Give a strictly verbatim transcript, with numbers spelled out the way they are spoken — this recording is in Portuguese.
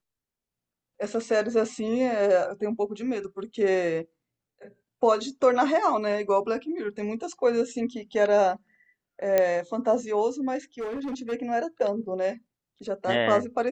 Essas séries assim, é, eu tenho um pouco de medo, porque pode tornar real, né? Igual Black Mirror. Tem muitas coisas assim que, que era é, fantasioso, mas que hoje a gente vê que não era tanto, né? Que já tá É, quase